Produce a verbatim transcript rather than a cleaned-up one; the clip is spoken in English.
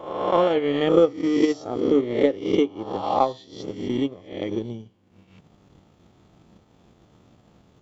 All I remember a few days after we had egg in the house is the feeling of agony.